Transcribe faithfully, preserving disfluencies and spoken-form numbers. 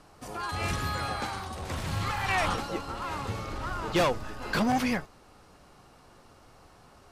Yo, come over here!